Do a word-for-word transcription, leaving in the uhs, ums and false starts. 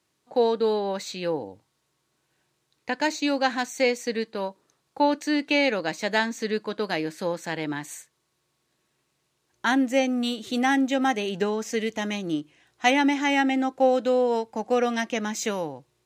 行動をしよう。高潮が発生すると、交通経路が遮断することが予想されます。安全に避難所まで移動するために、早め早めの行動を心がけましょう。